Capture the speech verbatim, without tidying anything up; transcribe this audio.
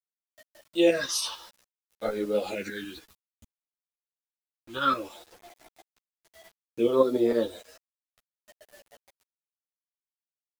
Yes. Are you well hydrated? No. They wouldn't let me in.